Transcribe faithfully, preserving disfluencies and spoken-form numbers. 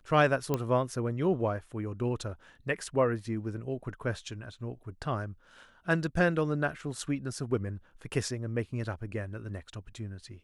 Try that sort of answer when your wife or your daughter next worries you with an awkward question at an awkward time, and depend on the natural sweetness of women for kissing and making it up again at the next opportunity.